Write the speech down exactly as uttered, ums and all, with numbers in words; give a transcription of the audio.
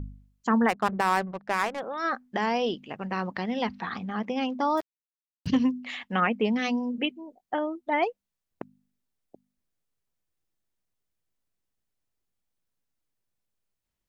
Xong lại còn đòi một cái nữa, đây, lại còn đòi một cái nữa là phải nói tiếng Anh tốt. Nói tiếng Anh biết, ừ đấy.